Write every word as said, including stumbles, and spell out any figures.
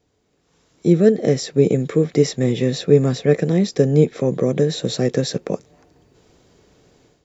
even as we improve these measures we must recognise the need for broader societal support